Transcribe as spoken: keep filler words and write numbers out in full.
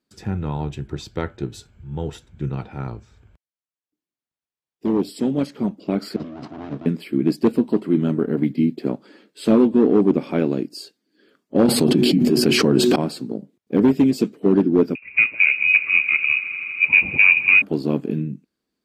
firsthand knowledge and perspectives most do not have. There is so much complexity I've been through, it is difficult to remember every detail, so I will go over the highlights. Also, to keep this as short as possible. Everything is supported with examples of in